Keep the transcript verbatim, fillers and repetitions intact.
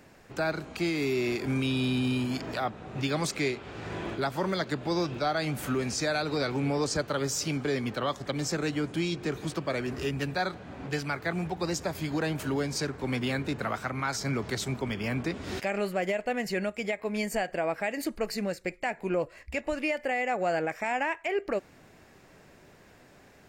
Que mi, digamos que la forma en la que puedo dar a influenciar algo de algún modo sea a través siempre de mi trabajo. También cerré yo Twitter justo para intentar desmarcarme un poco de esta figura influencer comediante y trabajar más en lo que es un comediante. Carlos Vallarta mencionó que ya comienza a trabajar en su próximo espectáculo, que podría traer a Guadalajara el próximo